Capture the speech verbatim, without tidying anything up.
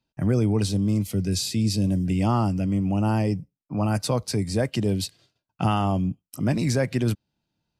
And really, what does it mean for this season and beyond? I mean, when I when I talk to executives, um, many executives